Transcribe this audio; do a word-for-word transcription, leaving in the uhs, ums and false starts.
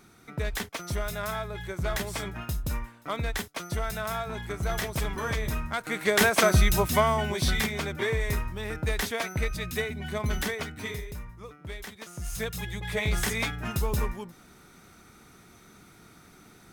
That tryna holler cause I want some. I'm not tryna holler cause I want some bread. I could care less how she perform when she in the bed. Man, hit that track, catch a date and come and pay the kid. Look, baby, this is simple, you can't see. You rollin' with